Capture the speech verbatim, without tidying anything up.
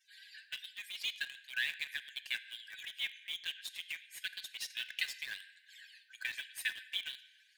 Demande de visite à nos collègues Véronique Hermand et Olivier Mouly dans le studio Fréquence Piste vingt-quatre Castéran. L'occasion de faire un bilan